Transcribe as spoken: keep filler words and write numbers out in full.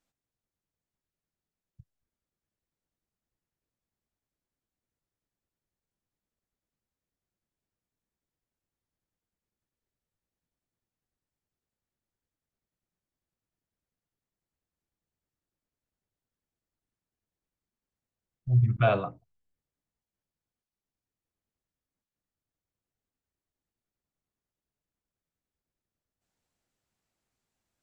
我明白了。